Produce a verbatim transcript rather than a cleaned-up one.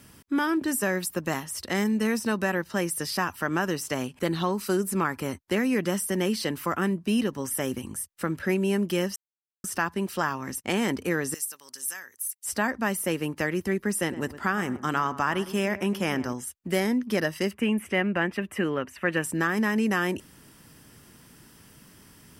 Mom deserves the best, and there's no better place to shop for Mother's Day than Whole Foods Market. They're your destination for unbeatable savings, from premium gifts, stopping flowers, and irresistible desserts. Start by saving thirty-three percent with Prime on all body care and candles. Then get a fifteen stem bunch of tulips for just nine ninety-nine.